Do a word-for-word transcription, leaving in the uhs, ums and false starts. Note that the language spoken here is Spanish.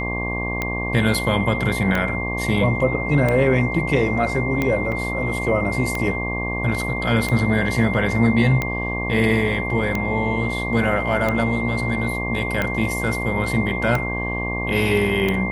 Que nos puedan patrocinar, sí, puedan patrocinar el evento y que dé más seguridad a los, a los que van a asistir. a los, a los consumidores, sí me parece muy bien. Eh, podemos, bueno, ahora ahora hablamos más o menos de qué artistas podemos invitar. Eh,